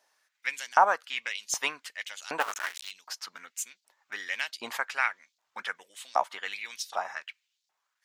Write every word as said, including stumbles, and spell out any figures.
Wenn sein Arbeitgeber ihn zwingt, etwas anderes als Linux zu benutzen, will Lennart ihn verklagen, unter Berufung auf die Religionsfreiheit.